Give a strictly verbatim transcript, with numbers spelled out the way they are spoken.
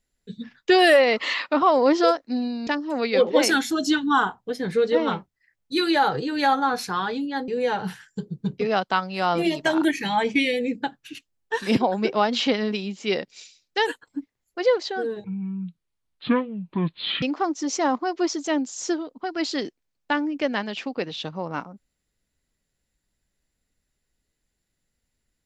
对，然后我就说，嗯，伤害我原我我配，想说句话，我想说句对，话，又要又要那啥，又要又要又要当又要又要立吧。当个啥，又要那个，没有，我没完全理解。但我就说，对，嗯，这样的情况之下，会不会是这样？是会不会是当一个男的出轨的时候啦？